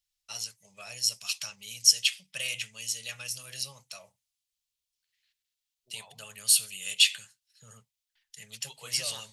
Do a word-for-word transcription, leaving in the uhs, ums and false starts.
Casa com vários apartamentos. É tipo um prédio, mas ele é mais na horizontal. Tempo Uau. Da União Soviética. Tem muita Tipo, coisa horizon... lá.